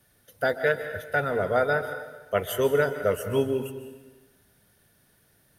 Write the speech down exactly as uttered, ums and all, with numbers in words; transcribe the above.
Les taques estan elevades per sobre dels núvols.